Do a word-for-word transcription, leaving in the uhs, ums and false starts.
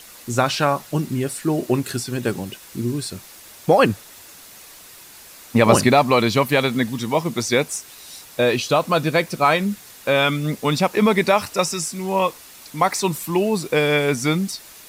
Sascha und mir, Flo und Chris im Hintergrund. Liebe Grüße. Moin. Ja, was Moin. geht ab, Leute? Ich hoffe, ihr hattet eine gute Woche bis jetzt. Äh, ich starte mal direkt rein. Ähm, und ich habe immer gedacht, dass es nur Max und Flo äh, sind,